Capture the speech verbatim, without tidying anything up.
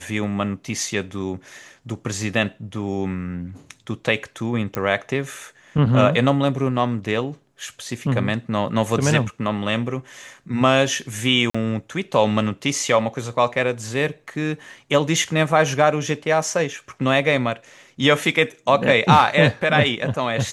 vi uma notícia do, do presidente do, do Take-Two Interactive. Uhum. Uh, eu não me lembro o nome dele especificamente, uhum. não, não vou Também dizer não. porque não me lembro, mas vi um tweet ou uma notícia ou uma coisa qualquer a dizer que ele diz que nem vai jogar o G T A seis, porque não é gamer. E eu fiquei, ok, ah, espera é, aí, então és